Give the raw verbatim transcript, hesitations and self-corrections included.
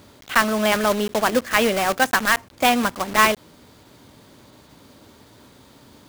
ทางโรงแรมเรามีประวัติลูกค้าอยู่แล้วก็สามารถแจ้งมาก่อนได้